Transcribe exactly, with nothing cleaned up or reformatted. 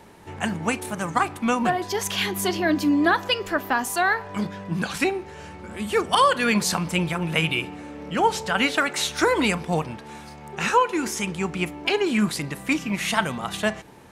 and wait for the right moment. But I just can't sit here and do nothing, Professor. Nothing? You are doing something, young lady. Your studies are extremely important. How do you think you'll be of any use in defeating Shadow Master